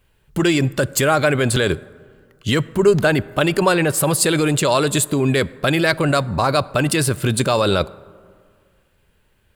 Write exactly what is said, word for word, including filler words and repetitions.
ఎప్పుడు ఇంత చిరాకాని పెంచలేదు. ఎప్పుడూ దాని పనికిమాలిన సమస్యల గురించి ఆలోచిస్తూ ఉండే పని లేకుండా బాగా పనిచేసే ఫ్రిడ్జ్ కావాలి నాకు.